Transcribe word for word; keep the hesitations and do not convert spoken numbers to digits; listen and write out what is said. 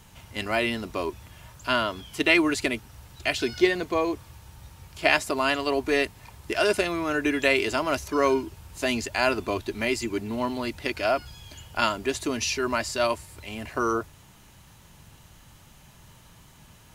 and riding in the boat. Um, today we're just going to actually get in the boat, cast the line a little bit. The other thing we want to do today is I'm going to throw things out of the boat that Maisie would normally pick up, um, just to ensure myself and her